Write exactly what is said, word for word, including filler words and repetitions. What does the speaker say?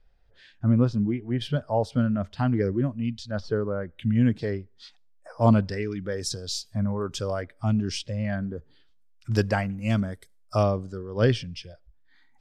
I mean, listen, we, we've spent all spent enough time together. We don't need to necessarily like communicate on a daily basis in order to like understand the dynamic of the relationship.